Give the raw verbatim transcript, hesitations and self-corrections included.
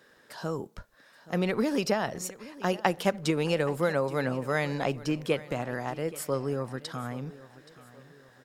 cope. I mean, it really does. I, mean, it really does. I, I kept doing it over and over and over, and I did get better at it slowly over time.